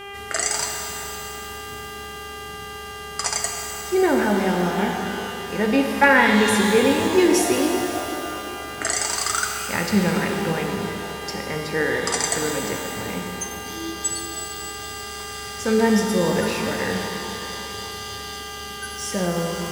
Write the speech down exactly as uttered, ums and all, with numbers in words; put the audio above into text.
You know how they all are. It'll be fine, Missy Minnie and Goosey. Yeah, I changed my mind. I'm going to enter the room a different way. Sometimes it's a little bit shorter. So